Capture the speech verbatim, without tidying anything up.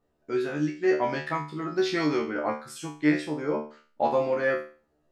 Özellikle Amerikan turlarında şey oluyor böyle arkası çok geniş oluyor. Adam oraya